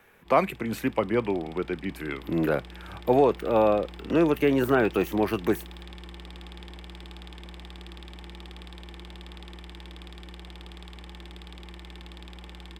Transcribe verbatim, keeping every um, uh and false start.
Танки принесли победу в этой битве. Да. Вот. Э, ну и вот я не знаю, то есть, может быть...